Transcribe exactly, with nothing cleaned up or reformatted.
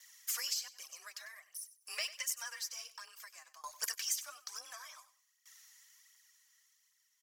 Free shipping and returns. Make this Mother's Day unforgettable with a piece from Blue Nile.